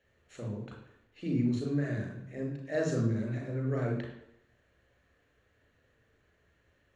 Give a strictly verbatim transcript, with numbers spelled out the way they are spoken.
felt he was a man, and as a man had a right